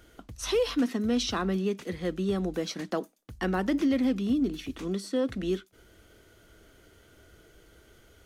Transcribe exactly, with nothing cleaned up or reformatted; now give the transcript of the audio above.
صحيح ما ثماش عمليات إرهابية مباشرة، أما عدد الإرهابيين اللي في تونس كبير.